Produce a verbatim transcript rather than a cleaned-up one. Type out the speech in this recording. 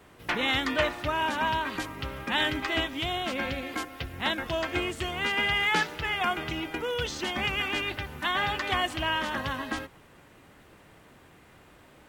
Bien des fois, intervient, improviser, fait un petit bouger, un casse là.